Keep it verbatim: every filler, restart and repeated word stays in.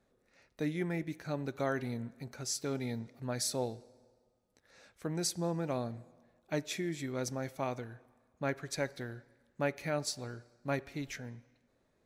that you may become the guardian and custodian of my soul. From this moment on, I choose you as my Father, my protector, my counselor, my patron.